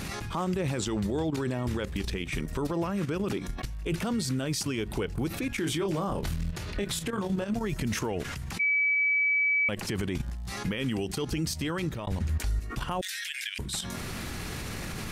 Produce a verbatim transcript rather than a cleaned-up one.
Honda has a world-renowned reputation for reliability. It comes nicely equipped with features you'll love. External memory control, activity, manual tilting steering column, power windows,